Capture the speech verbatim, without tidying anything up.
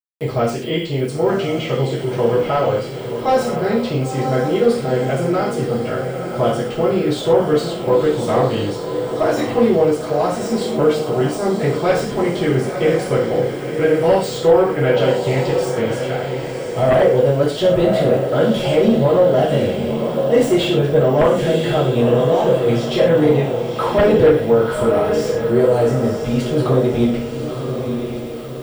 In Classic eighteen, it's Laura Jean struggles to control her powers. Classic nineteen sees Magneto's time as a Nazi hunter. Classic twenty is Storm versus corporate zombies. Classic twenty-one is Colossus' first threesome, and Classic twenty-two is inexplicable, but it involves Storm and a gigantic space cat. Alright, well then let's jump into it. Uncanny one eleven. This issue has been a long time coming and in a lot of ways generated quite a bit of work for us, realizing that Beast was going to be